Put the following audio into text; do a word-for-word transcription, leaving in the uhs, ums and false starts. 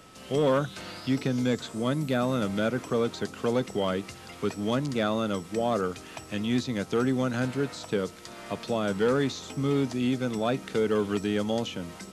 Or you can mix one gallon of Metacrylics acrylic white with one gallon of water, and using a thirty-one hundredths tip, apply a very smooth, even light coat over the emulsion.